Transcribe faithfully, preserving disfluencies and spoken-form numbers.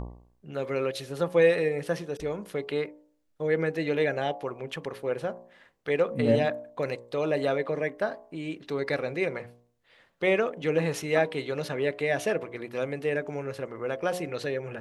No, pero lo chistoso fue en esta situación fue que obviamente yo le ganaba por mucho por fuerza, pero Ya. ella conectó la llave correcta y tuve que rendirme. Pero yo les decía que yo no sabía qué hacer, porque literalmente era como nuestra primera clase y no sabíamos